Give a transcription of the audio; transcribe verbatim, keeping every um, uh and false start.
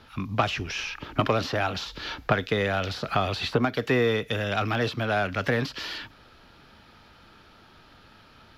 baixos, no poden ser alts, perquè els, el sistema que té eh, el Maresme de, de trens